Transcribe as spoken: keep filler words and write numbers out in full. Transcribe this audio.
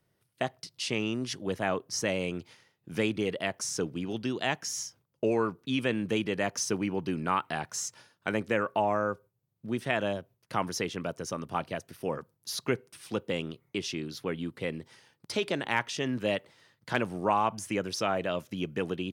affect change without saying they did X, so we will do X, or even they did X, so we will do not X. I think there are, we've had a conversation about this on the podcast before, script flipping issues where you can take an action that kind of robs the other side of the ability